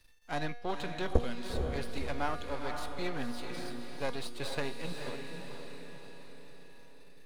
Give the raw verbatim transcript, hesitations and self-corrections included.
An important difference is the amount of experiences, that is to say input.